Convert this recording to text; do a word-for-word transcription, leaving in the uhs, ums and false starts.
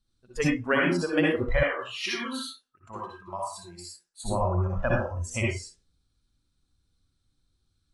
To take brains to make a pair of shoes? Retorted Demosthenes, swallowing a pebble in his haste.